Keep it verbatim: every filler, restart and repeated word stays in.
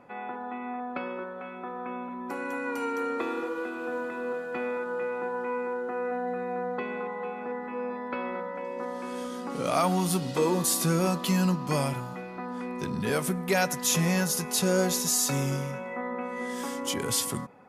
I was a boat stuck in a bottle that never got the chance to touch the sea. Just forget